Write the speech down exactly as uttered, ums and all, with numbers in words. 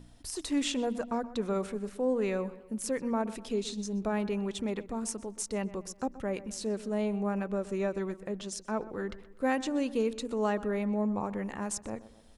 Substitution of the Octavo for the folio, and certain modifications in binding which made it possible to stand books upright instead of laying one above the other with edges outward, gradually gave to the library a more modern aspect.